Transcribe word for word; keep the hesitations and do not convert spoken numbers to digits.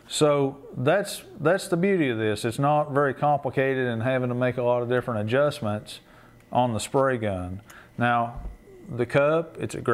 So that's, that's the beauty of this. It's not very complicated and having to make a lot of different adjustments on the spray gun. Now, the cup, it's a great